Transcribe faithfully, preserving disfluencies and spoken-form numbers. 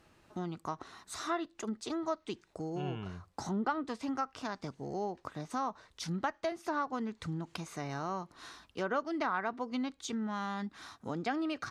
그러니까 살이 좀 찐 것도 있고 음. 건강도 생각해야 되고 그래서 줌바 댄스 학원을 등록했어요. 여러 군데 알아보긴 했지만 원장님이